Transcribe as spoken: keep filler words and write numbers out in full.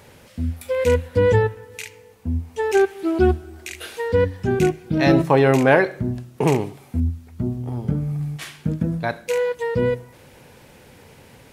And for your milk, cut.